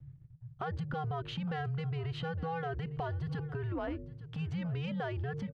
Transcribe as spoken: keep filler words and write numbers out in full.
अज कामाक्षी मैम ने मेरे शा दौड़ा दे पंज चक्कर लवाए कि जे में लाइना च